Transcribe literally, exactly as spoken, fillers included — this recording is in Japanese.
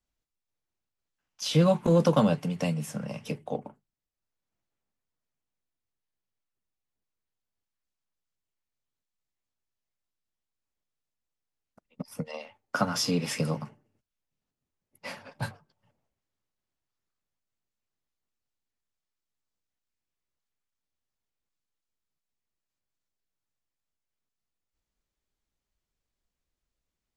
中国語とかもやってみたいんですよね、結構。ですね。悲しいですけど。